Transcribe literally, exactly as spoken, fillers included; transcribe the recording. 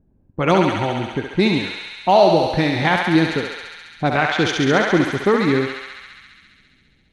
but own your home in fifteen years, all while paying half the interest. Have access to your equity for thirty years.